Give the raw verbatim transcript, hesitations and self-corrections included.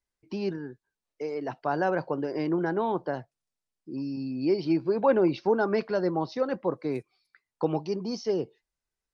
repetir eh, las palabras cuando, en una nota. Y, y fue, bueno, y fue una mezcla de emociones porque, como quien dice,